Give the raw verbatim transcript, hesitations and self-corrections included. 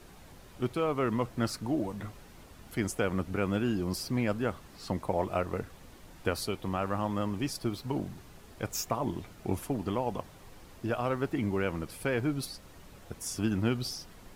Utöver Mörtnäs gård finns det även ett bränneri och en smedja som Karl ärver. Dessutom ärver han en visthusbod, ett stall och en foderlada. I arvet ingår även ett fähus, ett svinhus,